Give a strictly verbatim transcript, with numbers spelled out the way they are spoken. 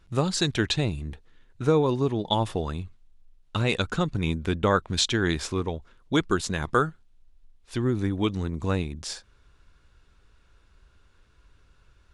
Thus entertained, though a little awfully, I accompanied the dark, mysterious little whippersnapper through the woodland glades.